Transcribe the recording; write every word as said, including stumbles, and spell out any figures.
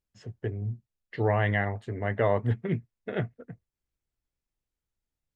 have been drying out in my garden.